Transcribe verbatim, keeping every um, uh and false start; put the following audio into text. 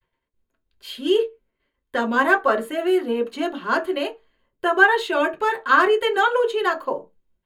છી! તમારા પરસેવે રેબઝેબ હાથને તમારા શર્ટ પર આ રીતે ન લૂછી નાખો.